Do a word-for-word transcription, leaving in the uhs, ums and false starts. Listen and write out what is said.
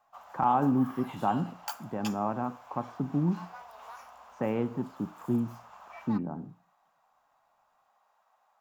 Karl Ludwig Sand, der Mörder Kotzebues, zählte zu Fries' Schülern.